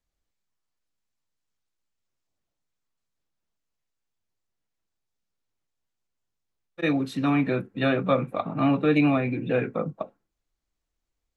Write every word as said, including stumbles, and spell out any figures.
对我其中一个比较有办法，然后我对另外一个比较有办法。